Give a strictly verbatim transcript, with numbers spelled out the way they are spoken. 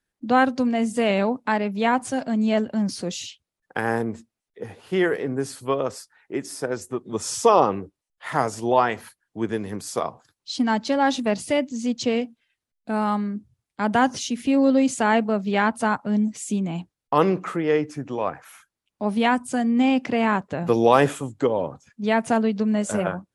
Doar Dumnezeu are viață în el însuși. And here in this verse it says that the Son has life within himself. Și în același verset zice um, a dat și Fiului să aibă viața în sine. Uncreated life. O viață necreată. The life of God. Viața lui Dumnezeu. Uh,